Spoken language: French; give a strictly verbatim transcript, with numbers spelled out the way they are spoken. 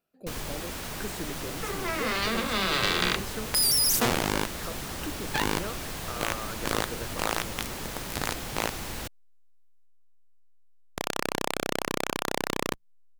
comprendre que ce mécanisme de tout aussi bien à un gaz de réparation.